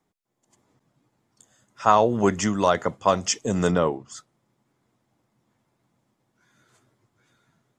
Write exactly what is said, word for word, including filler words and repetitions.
How would you like a punch in the nose?